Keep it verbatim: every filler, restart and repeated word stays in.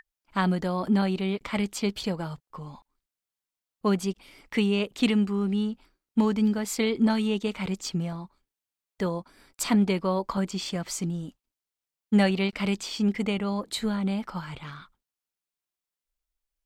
아무도 너희를 가르칠 필요가 없고 오직 그의 기름 부음이 모든 것을 너희에게 가르치며 또 참되고 거짓이 없으니 너희를 가르치신 그대로 주 안에 거하라.